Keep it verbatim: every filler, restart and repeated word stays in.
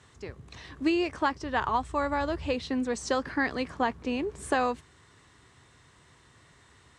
We collected at all four of our locations. We're still currently collecting. So